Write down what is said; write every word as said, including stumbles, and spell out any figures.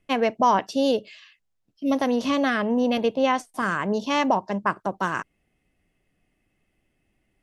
ในเว็บบอร์ดที่มันจะมีแค่นั้นมีในนิตยสารมีแค่บอกกันปากต่อปาก